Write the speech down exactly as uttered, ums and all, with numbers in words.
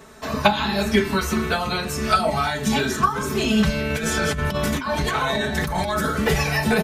Asking for some donuts. Oh, I just. And coffee. This is the guy at the corner.